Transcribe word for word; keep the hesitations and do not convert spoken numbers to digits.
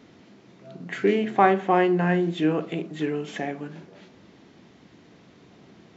three five five nine Zero eight Zero seven